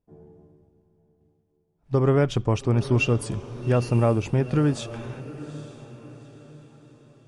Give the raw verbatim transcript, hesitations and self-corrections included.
Dobro večer, poštovani slušalci. Ja sam Radoš Mitrović.